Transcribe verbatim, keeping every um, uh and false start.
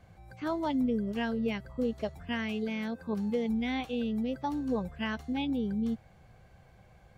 ถ้าวันหนึ่งเราอยากคุยกับใครแล้วผมเดินหน้าเองไม่ต้องห่วงครับแม่หนิงมี